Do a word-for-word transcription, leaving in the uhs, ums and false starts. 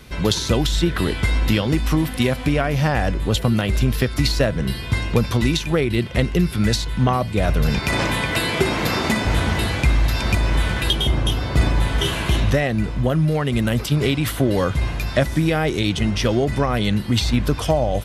was so secret, the only proof the F B I had was from nineteen fifty-seven, when police raided an infamous mob gathering. Then, one morning in nineteen eighty-four, F B I agent Joe O'Brien received a call